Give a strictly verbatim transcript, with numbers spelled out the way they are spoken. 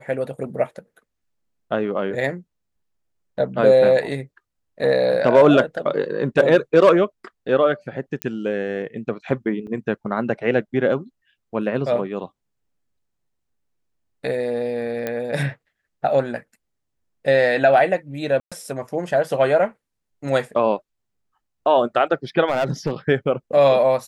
حلوة تخرج براحتك. ايوه ايوه فاهم؟ طب ايوه آه، فاهم قصدي. ايه طب اقول آه، لك، طب انت ايه قول. إيه رايك ايه رايك في حته ال... انت بتحب ان انت يكون عندك عيله كبيره قوي ولا عيله اه صغيره؟ آه، هقول لك. آه، لو عيلة كبيرة بس مفهومش عيلة صغيرة، موافق. اه اه انت عندك مشكله مع العيله الصغيره. اه اه